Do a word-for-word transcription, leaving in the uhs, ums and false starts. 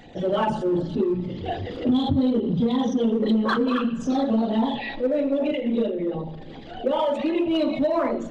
The last one was two. Not playing jazz note in the lead. Sorry about that. We're going to go get it together, y'all. Y'all, it's good to be in Florence.